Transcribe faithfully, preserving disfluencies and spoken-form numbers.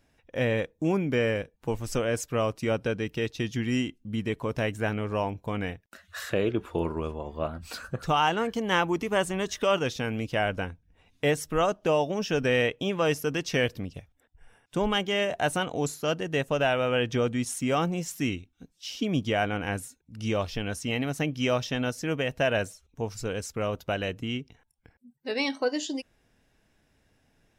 اون به پروفسور اسپراوت یاد داده که چجوری بید کتک زن رو رام کنه. خیلی پرروه واقعا. تا الان که نبودی پس اینا چیکار داشتن میکردن؟ اسپراوت داغون شده، این وایستاده چرت میگه. تو مگه اصلا استاد دفاع در برابر جادوی سیاه نیستی؟ چی میگی الان از گیاهشناسی؟ یعنی مثلا گیاهشناسی رو بهتر از پروفسور اسپراوت بلدی؟ ببین خودش رو